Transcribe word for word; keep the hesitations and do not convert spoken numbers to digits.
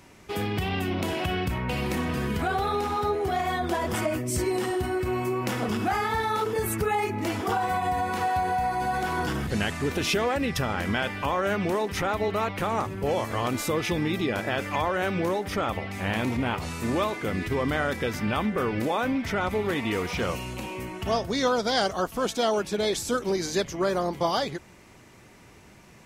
Connect with the show anytime at r m world travel dot com or on social media at R M World Travel. And now, welcome to America's number one travel radio show. Well, we are that. Our first hour today certainly zipped right on by.